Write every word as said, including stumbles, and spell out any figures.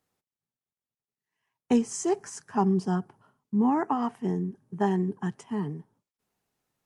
A six comes up more often than a ten.